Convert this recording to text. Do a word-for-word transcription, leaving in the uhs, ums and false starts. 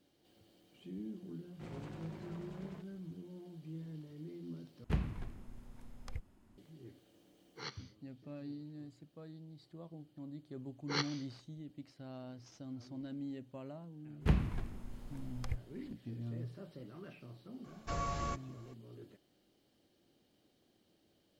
Sur la voie de mon bien-aimé matin. Il y a pas une, c'est pas une histoire où on dit qu'il y a beaucoup de monde ici et puis que ça, ça, son ami est pas là ou... ah oui, c'est, c'est, ça c'est dans la chanson. Hein. Mmh.